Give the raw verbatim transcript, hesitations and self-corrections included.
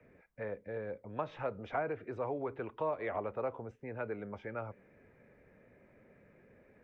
مشهد مش عارف إذا هو تلقائي على تراكم السنين هذه اللي مشيناها